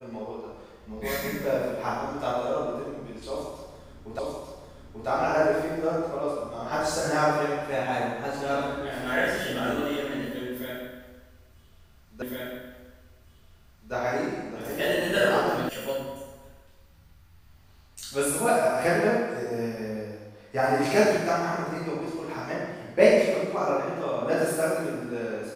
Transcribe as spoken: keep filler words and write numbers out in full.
الموضوع ده موضوع ان انت في الحمام بتاع الطياره بترمي بالشفط وتفط وتعمل على الفيلم ده خلاص ما حدش سأل يعرف يعمل فيها حاجه ما حدش يعرف. احنا ما عرفتش المعلومه دي من الفيلم فعلا ده فعلا ده حقيقي ده حقيقي كان ان ده عمل من شفط بس هو خلي بالك يعني الكادر بتاع محمد هنيدي وهو بيدخل الحمام باين في مكتوب على الحيطه لا تستخدم